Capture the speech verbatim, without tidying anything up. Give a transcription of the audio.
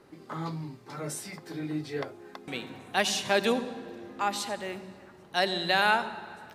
am părăsit religia. Ashhadu ashhadu alla